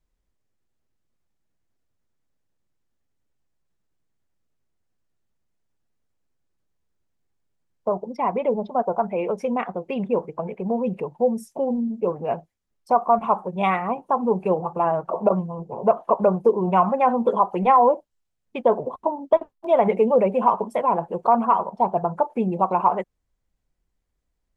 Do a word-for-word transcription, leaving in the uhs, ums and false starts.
Tớ cũng chả biết được, nói chung là tớ cảm thấy ở trên mạng tớ tìm hiểu thì có những cái mô hình kiểu homeschool, kiểu như là cho con học ở nhà ấy, xong rồi kiểu hoặc là cộng đồng cộng đồng, cộng đồng tự nhóm với nhau, không tự học với nhau ấy. Thì tớ cũng không, tất nhiên là những cái người đấy thì họ cũng sẽ bảo là kiểu con họ cũng chả cần bằng cấp gì, hoặc là họ sẽ